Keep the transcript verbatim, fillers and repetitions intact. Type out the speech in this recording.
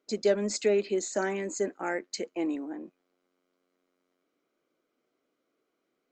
to demonstrate his science and art to anyone.